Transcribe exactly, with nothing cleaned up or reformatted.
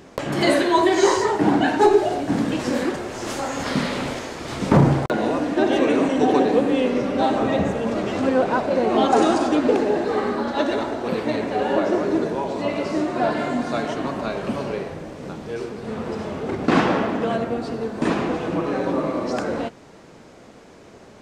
Teslim oluyorum. Galiba şeyleri